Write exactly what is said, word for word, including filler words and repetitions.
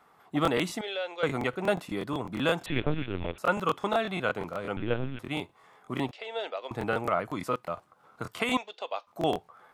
이번 에이씨 밀란과의 경기가 끝난 뒤에도 밀란 측의 선수들, 뭐 산드로 토날리라든가 이런 밀란 선수들이 우리는 케인만을 막으면 된다는 걸 알고 있었다. 그래서 케인부터 막고